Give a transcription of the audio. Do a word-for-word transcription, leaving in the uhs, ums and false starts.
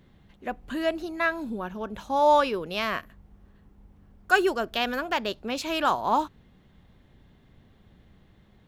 แล้วเพื่อนที่นั่งหัวโทนโท่อยู่เนี่ยก็อยู่กับแกมาตั้งแต่เด็กไม่ใช่หรอ